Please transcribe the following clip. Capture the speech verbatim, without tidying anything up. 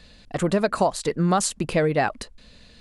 At whatever cost, it must be carried out.